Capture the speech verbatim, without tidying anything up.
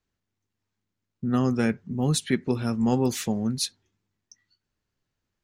Now that most people have mobile phones